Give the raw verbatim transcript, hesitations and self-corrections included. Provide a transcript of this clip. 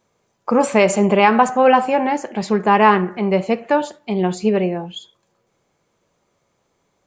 Cruces entre ambas poblaciones resultarán en defectos en los híbridos.